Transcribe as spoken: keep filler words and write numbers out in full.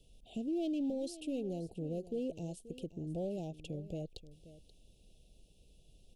Have you any more string, Uncle Wiggily? asked the kitten boy after a bit.